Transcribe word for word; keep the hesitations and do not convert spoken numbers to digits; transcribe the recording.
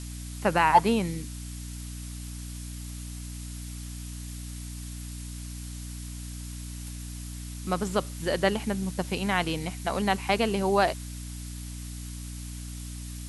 فبعدين ما بالظبط ده اللي احنا متفقين عليه، ان احنا قلنا الحاجة اللي هو